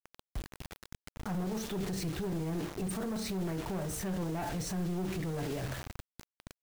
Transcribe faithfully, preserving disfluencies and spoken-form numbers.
Hamabost urte zituenean informazio nahikoa ez zegoela esan digu kirolariak.